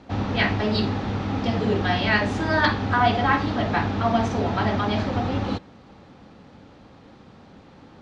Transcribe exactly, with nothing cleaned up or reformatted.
เนี่ยไปหยิบอย่างอื่นไหมอ่ะเสื้ออะไรก็ได้ที่เหมือนแบบเอามาสวมมาแต่ตอนนี้คือมันไม่มี